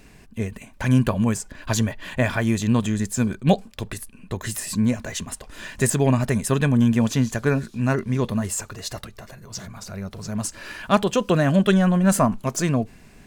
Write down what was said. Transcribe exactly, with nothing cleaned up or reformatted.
えー、他人とは思えずはじめ、えー、俳優陣の充実も独筆心に値しますと。絶望の果てにそれでも人間を信じたくなる見事な一作でしたといったあたりでございます。ありがとうございます。あとちょっとね本当にあの皆さん熱いの